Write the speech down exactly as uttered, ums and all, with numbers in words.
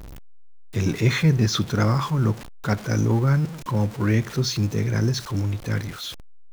El eje de su trabajo lo catalogan como proyectos integrales comunitarios.